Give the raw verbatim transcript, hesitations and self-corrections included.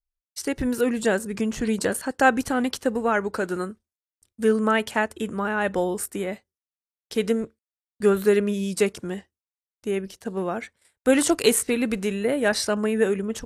İşte hepimiz öleceğiz, bir gün çürüyeceğiz. Hatta bir tane kitabı var bu kadının. Will my cat eat my eyeballs diye. Kedim gözlerimi yiyecek mi diye bir kitabı var. Böyle çok esprili bir dille yaşlanmayı ve ölümü çok